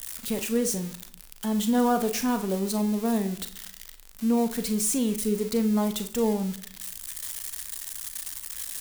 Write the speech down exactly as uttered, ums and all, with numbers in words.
He had risen, and no other traveller was on the road, nor could he see through the dim light of dawn.